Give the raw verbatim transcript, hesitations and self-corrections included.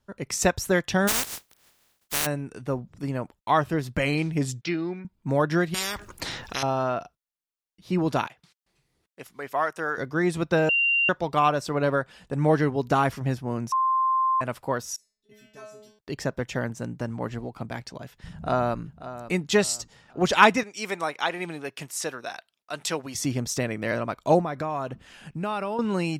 accepts their terms, and the you know Arthur's bane, his doom, Mordred here, uh, he will die. If if Arthur agrees with the triple goddess or whatever, then Mordred will die from his wounds, and of course, if he doesn't accept their terms, then then Mordred will come back to life. Um, um in just uh, which I didn't even like. I didn't even like, consider that until we see him standing there, and I'm like, oh my god! Not only